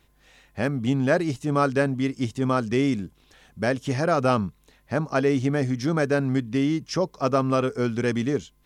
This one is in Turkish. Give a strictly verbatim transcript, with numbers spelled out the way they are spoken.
Hem binler ihtimalden bir ihtimal değil, belki her adam, hem aleyhime hücum eden müddei çok adamları öldürebilir.